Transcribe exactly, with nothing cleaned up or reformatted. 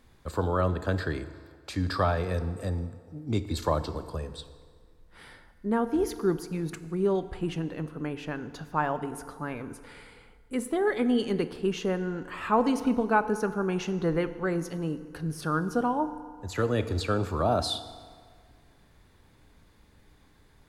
from around the country to try and, and make these fraudulent claims. Now, these groups used real patient information to file these claims. Is there any indication how these people got this information? Did it raise any concerns at all? It's certainly a concern for us.